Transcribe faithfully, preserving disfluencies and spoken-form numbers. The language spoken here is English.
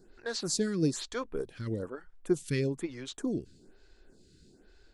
necessarily stupid, however, to fail to use tools.